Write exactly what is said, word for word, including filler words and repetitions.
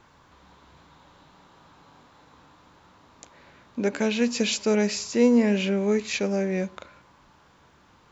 докажите что растения живой человек